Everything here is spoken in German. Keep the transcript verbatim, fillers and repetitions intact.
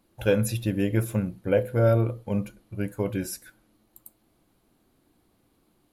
Trennen sich die Wege von Blackwell und Rykodisc.